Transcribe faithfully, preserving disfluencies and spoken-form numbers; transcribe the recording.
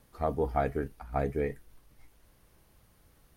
carbohydrate hydrate